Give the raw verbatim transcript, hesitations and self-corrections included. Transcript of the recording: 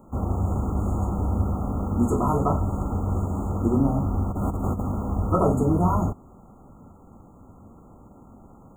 มีจะบ้าหรือเปล่าหรือยังไงก็ตัดสินใจไม่ได้